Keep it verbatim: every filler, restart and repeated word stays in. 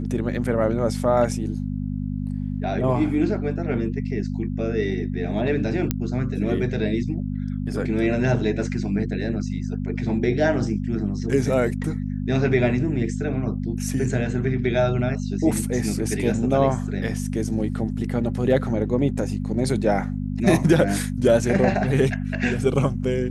enfermarme más fácil. Ya, no. Y uno se da cuenta realmente que es culpa de, de la mala alimentación, justamente, sí. No del vegetarianismo, exacto. Porque no hay grandes atletas que son vegetarianos y que son veganos incluso, no sé. Exacto. Digamos, el veganismo es muy extremo, ¿no? ¿Tú sí. pensarías ser vegano alguna vez? Yo sí, Uf, es, no es, que no, es que es muy complicado, no podría comer gomitas y con eso ya, no, ya, ya se rompe, ya se rompe.